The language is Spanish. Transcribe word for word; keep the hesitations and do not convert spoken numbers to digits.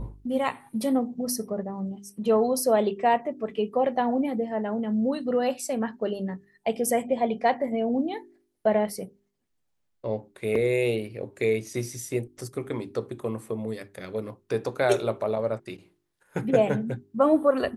Mira, yo no uso corta uñas. Yo uso alicate porque el corta uñas deja la uña muy gruesa y masculina. Hay que usar estos alicates de uña para hacer. Ok, ok, sí, sí, sí. Entonces creo que mi tópico no fue muy acá. Bueno, te toca la palabra a ti. Bien, vamos por la,